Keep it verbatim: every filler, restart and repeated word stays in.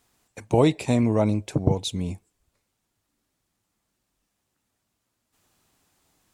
A boy came running towards me.